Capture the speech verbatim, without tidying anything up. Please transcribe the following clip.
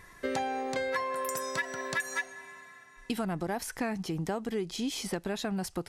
Iwona Borawska, dzień dobry. Dziś zapraszam na spotkanie